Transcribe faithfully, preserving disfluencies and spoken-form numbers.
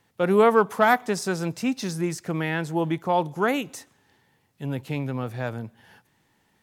But whoever practices and teaches these commands will be called great in the kingdom of heaven.